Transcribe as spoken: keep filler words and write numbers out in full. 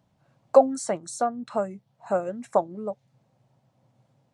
功成身退響俸祿